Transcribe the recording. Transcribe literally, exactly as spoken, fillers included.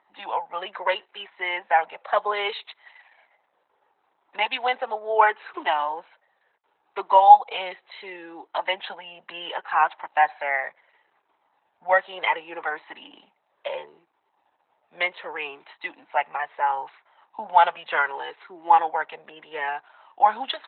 do a really great thesis that'll get published, maybe win some awards, who knows. The goal is to eventually be a college professor working at a university and mentoring students like myself who want to be journalists, who want to work in media, or who just